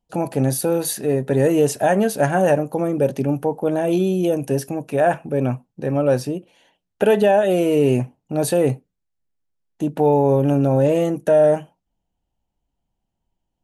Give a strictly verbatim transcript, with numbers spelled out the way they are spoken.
como que en estos eh, periodos de diez años, ajá, dejaron como de invertir un poco en la I A, entonces como que, ah, bueno, démoslo así. Pero ya, eh, no sé, tipo en los noventa.